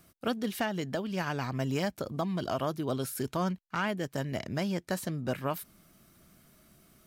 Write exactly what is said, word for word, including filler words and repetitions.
رد الفعل الدولي على عمليات ضم الأراضي والاستيطان عادة ما يتسم بالرفض